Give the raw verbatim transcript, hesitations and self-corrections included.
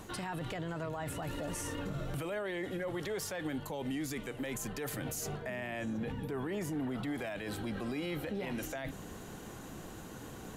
to have it get another life like this. Valeria, you know, we do a segment called Music That Makes a Difference, and the reason we do that is we believe yes. in the fact